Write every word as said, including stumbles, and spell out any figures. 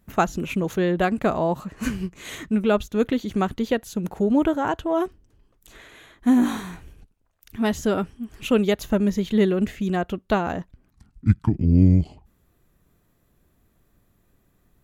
Fast ein Schnuffel, danke auch. Du glaubst wirklich, ich mache dich jetzt zum Co-Moderator? Weißt du, schon jetzt vermisse ich Lil und Fina total. Ich auch.